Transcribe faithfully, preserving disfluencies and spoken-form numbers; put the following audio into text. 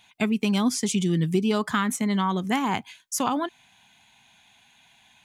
everything else that you do in the video content and all of that. So I want